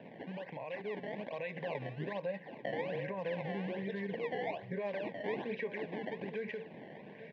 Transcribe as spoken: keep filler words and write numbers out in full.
Bakma arayı doğru devam et. Arayı bir daha alma. Yürü araya. Yürü araya. Yürü yürü yürü. Yürü araya. Dön köprü. Dön köprü. Dön köprü.